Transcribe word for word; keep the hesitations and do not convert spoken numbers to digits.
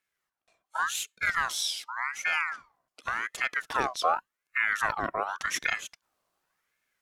This is a small thing. The type of cancer is a oral discussed.